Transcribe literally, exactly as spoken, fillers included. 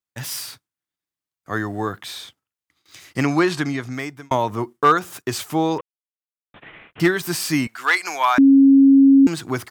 Yes, are your works. In wisdom you have made them all. The earth is full. Here's the sea, great and wide, with